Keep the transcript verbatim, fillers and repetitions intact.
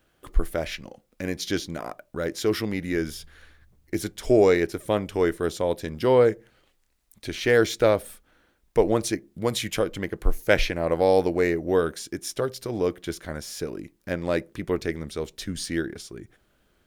professional, and it's just not, right? Social media is is a toy. It's a fun toy for us all to enjoy, to share stuff. But once it once you start to make a profession out of all the way it works, it starts to look just kind of silly, and like people are taking themselves too seriously.